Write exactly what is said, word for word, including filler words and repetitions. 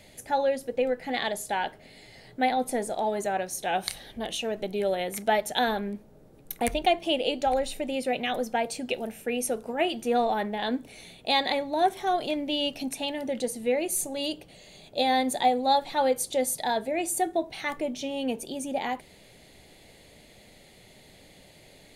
colors, but they were kind of out of stock. My Ulta is always out of stuff. Not sure what the deal is, but um, I think I paid eight dollars for these. Right now it was buy two, get one free, so great deal on them. And I love how in the container they're just very sleek, and I love how it's just uh, very simple packaging. It's easy to access.